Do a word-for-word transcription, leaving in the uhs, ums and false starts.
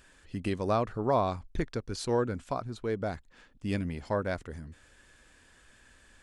He gave a loud hurrah, picked up his sword, and fought his way back, the enemy hard after him.